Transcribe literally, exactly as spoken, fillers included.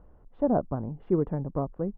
"Shut up, Bunny," she returned abruptly.